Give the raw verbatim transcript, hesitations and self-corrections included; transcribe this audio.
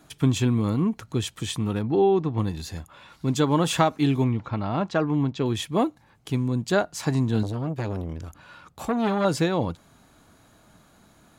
싶은 질문, 듣고 싶으신 노래 모두 보내주세요. 문자번호 샵 일공육일, 짧은 문자 오십 원, 긴 문자 사진 전송은 백 원입니다. 콩 이용하세요.